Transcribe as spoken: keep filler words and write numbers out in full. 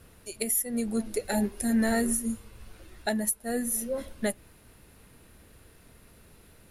Ese ni gute Athanase, Anastase na